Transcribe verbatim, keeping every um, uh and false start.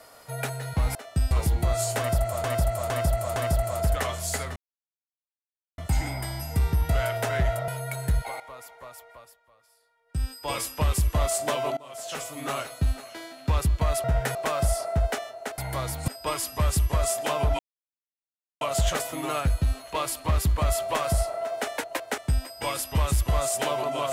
Bus, bus, bus, love and lust, just a nut. Bus, bus, bus, bus, bus, bus, bus, love and lust, just a nut. Bus, bus, bus, bus, bus, bus, bus, love and lust.